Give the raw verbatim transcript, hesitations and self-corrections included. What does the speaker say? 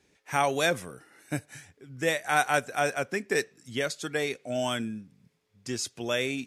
However, that I, I I think that yesterday on display